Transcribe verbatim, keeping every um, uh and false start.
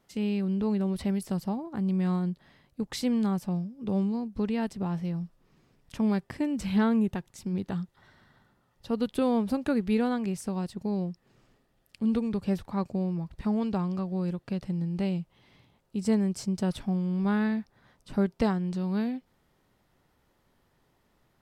혹시 운동이 너무 재밌어서 아니면 욕심나서 너무 무리하지 마세요. 정말 큰 재앙이 닥칩니다. 저도 좀 성격이 미련한 게 있어가지고 운동도 계속하고 막 병원도 안 가고 이렇게 됐는데 이제는 진짜 정말 절대 안정을